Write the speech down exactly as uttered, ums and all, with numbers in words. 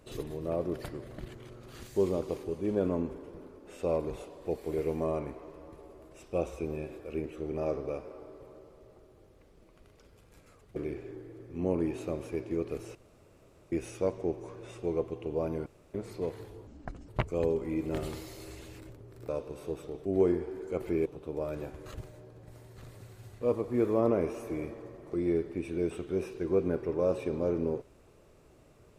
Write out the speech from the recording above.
sam u naručju, poznata pod imenom Salus Populi Romani, spasenje rimskog naroda. Moli sam Sveti Otac iz svakog svoga putovanja u instvo, kao i na apostolskog uvoj kaprije putovanja. Papa Pio dvanaesti, koji je tisuću devetsto pedesete. godine proglasio Marinu